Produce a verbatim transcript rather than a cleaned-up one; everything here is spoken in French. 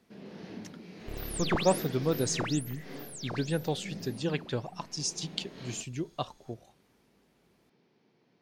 Photographe de mode à ses débuts, il devient ensuite directeur artistique du studio Harcourt.